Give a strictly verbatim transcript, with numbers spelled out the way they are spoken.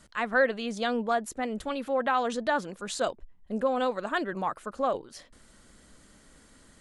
I've heard of these young bloods spending twenty-four dollars a dozen for soap and going over the hundred mark for clothes.